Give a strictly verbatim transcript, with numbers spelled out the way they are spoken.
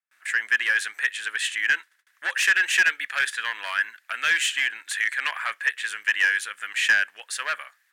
capturing videos and pictures of a student. What should and shouldn't be posted online, and those students who cannot have pictures and videos of them shared whatsoever.